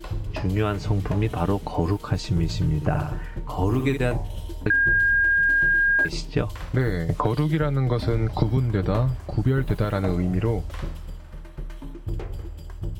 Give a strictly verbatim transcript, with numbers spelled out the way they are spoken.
중요한 성품이 바로 거룩하심이십니다. 거룩에 대한 계시죠? 네, 거룩이라는 것은 구분되다, 구별되다라는 의미로